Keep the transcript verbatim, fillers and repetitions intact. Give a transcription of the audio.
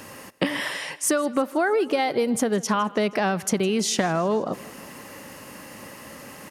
So before we get into the topic of today's show,